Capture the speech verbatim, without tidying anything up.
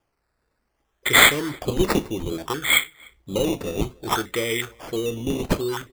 To some political leaders, May Day is a day for a military